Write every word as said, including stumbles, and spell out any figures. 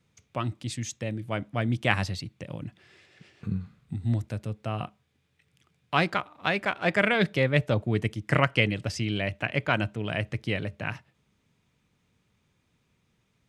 pankkisysteemi vai, vai mikähän se sitten on. Mm. Mutta tota, aika, aika, aika röyhkeä veto kuitenkin Krakenilta sille, että ekana tulee, että kielletään